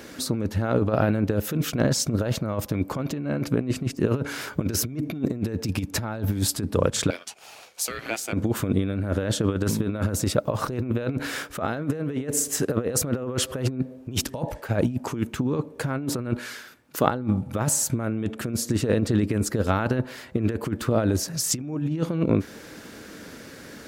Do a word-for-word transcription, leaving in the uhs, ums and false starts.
somit Herr über einen der fünf schnellsten Rechner auf dem Kontinent, wenn ich nicht irre, und das mitten in der Digitalwüste Deutschland. Ein Buch von Ihnen, Herr Resch, über das wir nachher sicher auch reden werden. Vor allem werden wir jetzt aber erstmal darüber sprechen, nicht ob K I Kultur kann, sondern vor allem, was man mit künstlicher Intelligenz gerade in der Kultur alles simulieren und